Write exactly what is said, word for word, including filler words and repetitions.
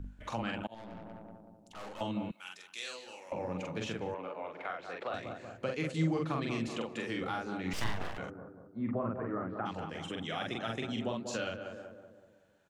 comment on on Mandip Gill or, or on John Bishop or on, the, or on the characters they play. But if you were coming into Doctor Who as a new character, you'd want to put your own stamp on things, wouldn't you? I think I think you'd want to